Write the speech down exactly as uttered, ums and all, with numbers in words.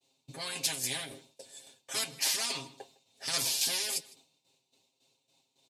point of view, could Trump have saved